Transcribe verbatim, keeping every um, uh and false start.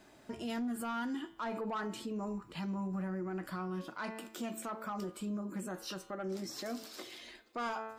Amazon, I go on Temu, Temu, whatever you want to call it. I can't stop calling it Temu because that's just what I'm used to. But